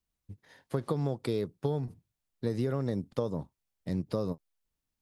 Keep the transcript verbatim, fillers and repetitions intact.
Fue como que, ¡pum!, le dieron en todo, en todo.